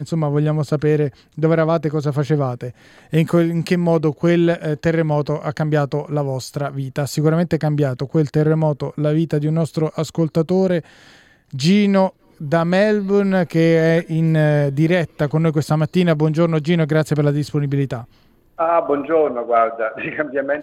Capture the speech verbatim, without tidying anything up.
Insomma, vogliamo sapere dove eravate, cosa facevate e in, quel, in che modo quel eh, terremoto ha cambiato la vostra vita. Ha sicuramente cambiato quel terremoto la vita di un nostro ascoltatore, Gino da Melbourne, che è in eh, diretta con noi questa mattina. Buongiorno Gino, grazie per la disponibilità. Ah, buongiorno, guarda, i cambiamenti